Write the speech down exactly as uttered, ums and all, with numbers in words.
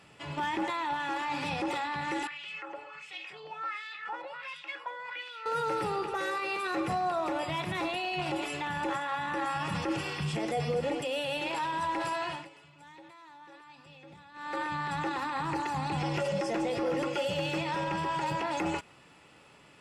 सदगुरु के सदगुरु के